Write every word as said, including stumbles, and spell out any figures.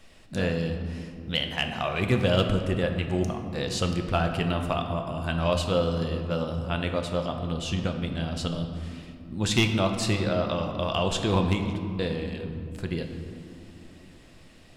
Øh, men han har jo ikke været på det der niveau, øh, som vi plejer at kende ham fra, og, og han har også været, øh, været, har han ikke også været ramt af noget sygdom, mener jeg, og sådan noget. Måske ikke nok til at, at, at afskrive ham helt, øh, fordi at